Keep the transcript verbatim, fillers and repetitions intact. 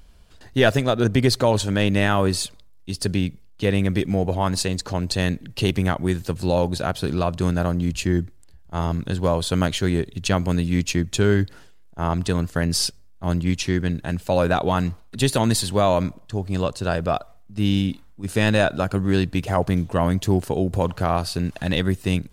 Yeah, I think like the biggest goals for me now is is to be getting a bit more behind the scenes content, keeping up with the vlogs. I absolutely love doing that on YouTube um, as well. So make sure you, you jump on the YouTube too, um, Dylan Friends on YouTube, and, and follow that one. Just on this as well, I'm talking a lot today, but the we found out like a really big helping growing tool for all podcasts and, and everything